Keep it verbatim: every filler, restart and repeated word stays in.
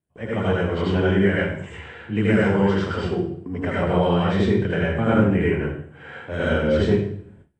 Eka on sellainen live, live-oiskaisu, mikä tavallaan esittelee bändin.